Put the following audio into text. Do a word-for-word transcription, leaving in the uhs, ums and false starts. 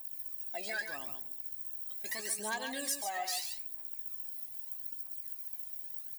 a year ago. Because it's not a newsflash.